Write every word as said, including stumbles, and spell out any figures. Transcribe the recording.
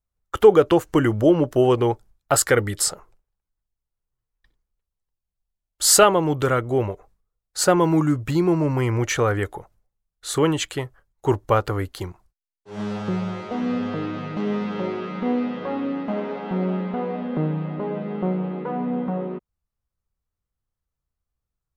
кто готов по любому поводу оскорбиться. Самому дорогому, самому любимому моему человеку, Сонечке Курпатовой Ким.